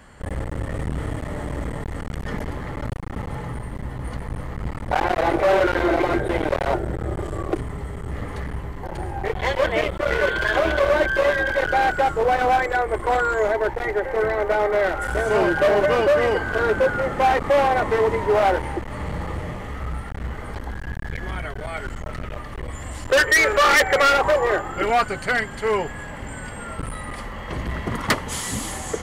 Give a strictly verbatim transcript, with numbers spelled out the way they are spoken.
Up the way line down the corner, we'll have our tanker still around down there. Go, go, go, go, go. thirteen five four on up there, we'll need your water. They want our water pumping up here. thirteen five, come on up in here. They want the tank too.